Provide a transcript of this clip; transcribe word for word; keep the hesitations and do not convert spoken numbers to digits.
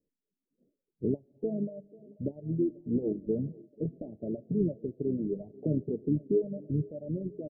La schema W Load è stata la prima petroliera con propulsione interamente